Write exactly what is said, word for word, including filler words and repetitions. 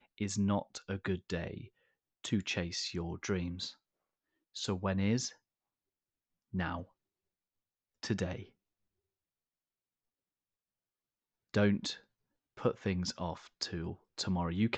is not a good day to chase your dreams. So when is? Now. Today. Don't put things off till tomorrow. You